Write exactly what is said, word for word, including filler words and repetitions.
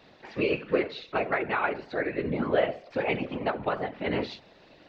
week, which like right now I just started a new list. So anything that wasn't finished